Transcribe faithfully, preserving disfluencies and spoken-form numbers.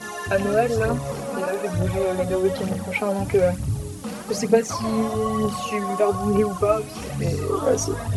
à Noël là. Et là je vais bouger euh, le week-end prochain, donc euh, je sais pas si je vais faire bouger ou pas, mais voilà, c'est...